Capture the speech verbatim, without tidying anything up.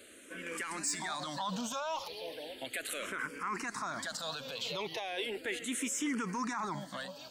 quarante-six gardons. En douze heures? En quatre heures. En quatre heures. quatre heures de pêche. Donc tu as une pêche difficile de beaux gardons. Oui.